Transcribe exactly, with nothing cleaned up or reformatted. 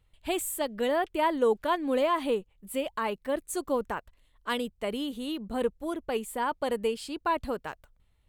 हे सगळं त्या लोकांमुळे आहे जे आयकर चुकवतात आणि तरीही भरपूर पैसा परदेशी पाठवतात.